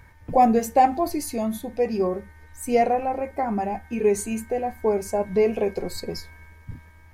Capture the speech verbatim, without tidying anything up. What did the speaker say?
Cuando está en posición superior, cierra la recámara y resiste la fuerza del retroceso.